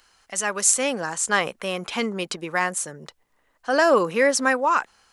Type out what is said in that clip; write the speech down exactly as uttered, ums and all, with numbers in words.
As I was saying last night, they intend me to be ransomed. Hello, here is my watch.